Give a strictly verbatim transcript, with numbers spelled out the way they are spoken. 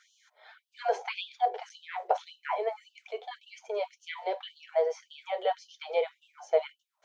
Я настоятельно призываю посла Сталина незамедлительно провести неофициальное пленарное заседание для обсуждения реформы Совета.